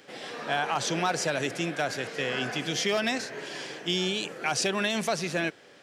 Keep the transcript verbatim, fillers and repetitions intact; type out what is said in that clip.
a, a sumarse a las distintas este, instituciones y hacer un énfasis en el